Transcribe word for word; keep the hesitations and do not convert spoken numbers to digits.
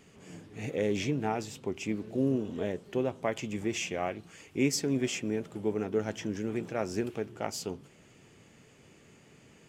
É, ginásio esportivo com é, toda a parte de vestiário. Esse é o investimento que o governador Ratinho Júnior vem trazendo para a educação.